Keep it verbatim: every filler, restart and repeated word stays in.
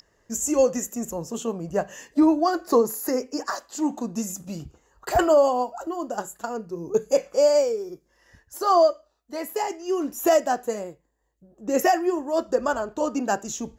You see all these things on social media. You want to say, how true could this be? Kind of, I don't understand though. So they said you said that uh, they said you wrote the man and told him that he should